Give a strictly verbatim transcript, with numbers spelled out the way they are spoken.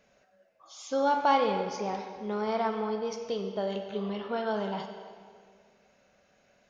Su apariencia no era muy distinta del primer juego de la serie.